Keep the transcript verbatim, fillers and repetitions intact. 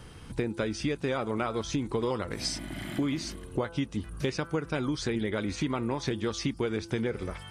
setenta y siete ha donado cinco dólares. Uis, Wakiti, esa puerta luce ilegalísima, no sé yo si puedes tenerla.